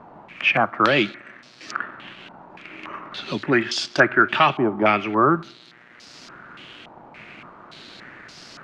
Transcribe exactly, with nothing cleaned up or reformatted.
chapter eight. So please take your copy of God's Word